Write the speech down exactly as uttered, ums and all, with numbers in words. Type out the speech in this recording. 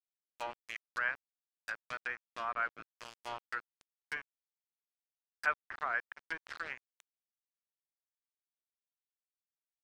called me friend, and when they thought I was no longer the have tried to betray me.